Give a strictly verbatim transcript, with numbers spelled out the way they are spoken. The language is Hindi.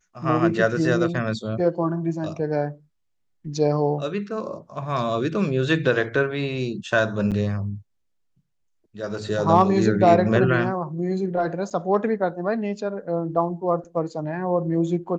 हाँ हाँ, मूवी की ज्यादा से ज्यादा थीम फेमस हुआ है। के अकॉर्डिंग डिजाइन अ, किया गया है। जय हो। अभी तो, हाँ अभी तो म्यूजिक डायरेक्टर भी शायद बन गए हैं हम, ज्यादा से ज्यादा हाँ मूवी म्यूजिक अभी डायरेक्टर मिल भी रहे हैं, हैं। म्यूजिक डायरेक्टर है, सपोर्ट भी करते हैं भाई, nature down to earth person है और म्यूजिक को